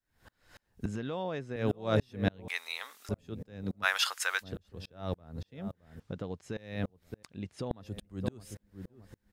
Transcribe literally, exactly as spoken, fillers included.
זה לא איזה אירוע שמארגנים, זה פשוט דוגמה אם יש לך צוות של שלושה ארבעה אנשים, ואתה רוצה ליצור משהו to produce.